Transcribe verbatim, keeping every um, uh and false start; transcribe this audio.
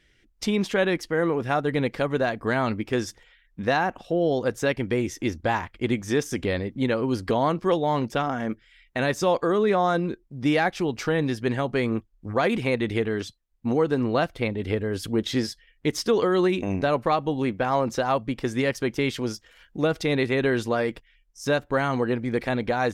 teams try to experiment with how they're going to cover that ground, because that hole at second base is back. It exists again. It, you know, it was gone for a long time. And I saw early on the actual trend has been helping right-handed hitters more than left-handed hitters, which is, it's still early. Mm. That'll probably balance out because the expectation was left-handed hitters like Seth Brown were going to be the kind of guys